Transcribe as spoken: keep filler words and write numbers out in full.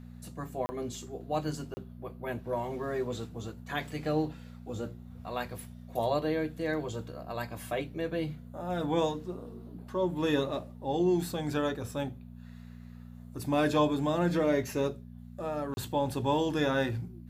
the performance? What is it that went wrong, Rory? Was it was it tactical? Was it a lack of quality out there? Was it a lack of fight, maybe? Uh, well, probably uh, all those things, Eric. I think it's my job as manager. I accept uh, responsibility. I